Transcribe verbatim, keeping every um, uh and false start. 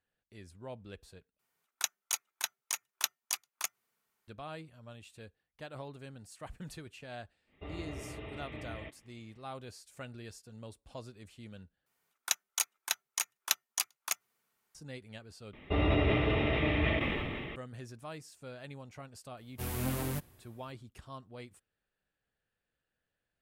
is Rob Lipsett. Dubai, I managed to get a hold of him and strap him to a chair. He is, without a doubt, the loudest, friendliest, and most positive human. Fascinating episode. From his advice for anyone trying to start a YouTube channel to why he can't wait